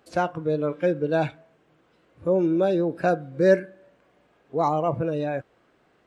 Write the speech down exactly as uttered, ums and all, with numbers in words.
يستقبل القبلة ثم يكبر. وعرفنا يا